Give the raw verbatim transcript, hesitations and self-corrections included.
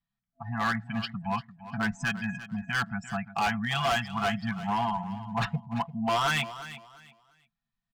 I had already finished the book, and I said to my therapist, like, I realized what I did wrong. My, my